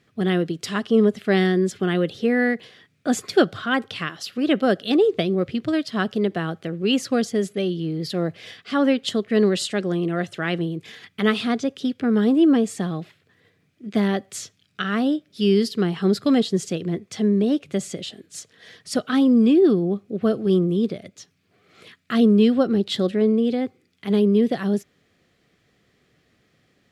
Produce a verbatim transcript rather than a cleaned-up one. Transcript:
when I would be talking with friends, when I would hear, listen to a podcast, read a book, anything where people are talking about the resources they used or how their children were struggling or thriving. And I had to keep reminding myself that I used my homeschool mission statement to make decisions. So I knew what we needed. I knew what my children needed, and I knew that I was